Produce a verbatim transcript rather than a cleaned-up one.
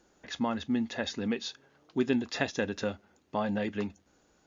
minus min test limits within the test editor by enabling